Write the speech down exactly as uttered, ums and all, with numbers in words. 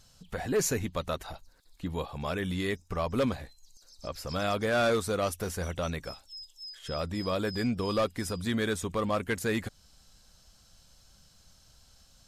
पहले से ही पता था कि वो हमारे लिए एक प्रॉब्लम है। अब समय आ गया है उसे रास्ते से हटाने का। शादी वाले दिन दो लाख की सब्जी मेरे सुपरमार्केट से ही